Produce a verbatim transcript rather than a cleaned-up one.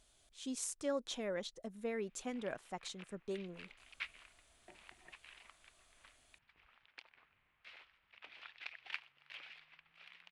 She still cherished a very tender affection for Bingley.